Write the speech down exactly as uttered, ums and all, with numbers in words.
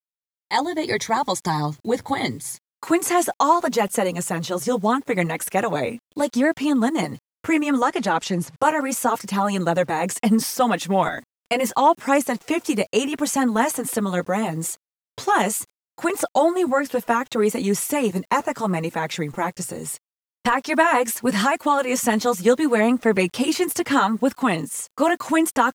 Elevate your travel style with Quince. Quince has all the jet-setting essentials you'll want for your next getaway, like European linen, premium luggage options, buttery soft Italian leather bags, and so much more. And is all priced at fifty to eighty percent less than similar brands. Plus, Quince only works with factories that use safe and ethical manufacturing practices. Pack your bags with high-quality essentials you'll be wearing for vacations to come with Quince. Go to quince dot